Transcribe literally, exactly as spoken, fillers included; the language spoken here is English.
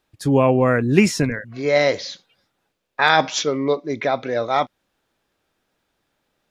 to our listener. Yes, absolutely, Gabriel.